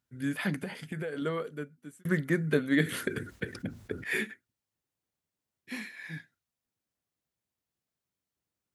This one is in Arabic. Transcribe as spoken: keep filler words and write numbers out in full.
بيضحك ضحك كده اللي هو ده انت سيبك جدا بجد.